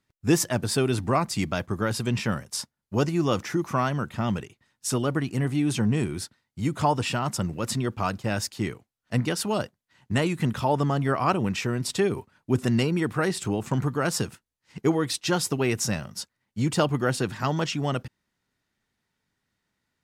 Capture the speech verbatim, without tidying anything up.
This episode is brought to you by Progressive Insurance. Whether you love true crime or comedy, celebrity interviews or news, you call the shots on what's in your podcast queue. And guess what? Now you can call them on your auto insurance too with the Name Your Price tool from Progressive. It works just the way it sounds. You tell Progressive how much you want to pay.